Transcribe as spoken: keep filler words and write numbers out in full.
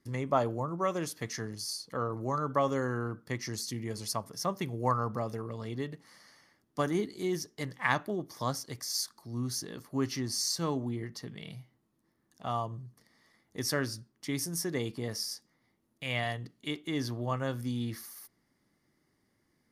made by Warner Brothers Pictures or Warner Brother Pictures Studios or something, something Warner Brother related. But it is an Apple Plus exclusive, which is so weird to me. Um, it stars Jason Sudeikis, and it is one of the